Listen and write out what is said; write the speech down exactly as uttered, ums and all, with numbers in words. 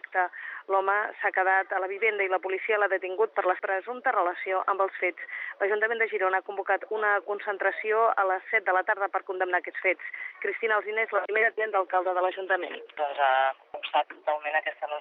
L'home s'ha quedat a la vivenda i la policia l'ha detingut per la presumpta relació amb els fets. L'Ajuntament de Girona ha convocat una concentració a les set de la tarda per condemnar aquests fets. Cristina Alsina és la primera tinent d'alcalde de l'Ajuntament. Doncs ha copsat totalment aquesta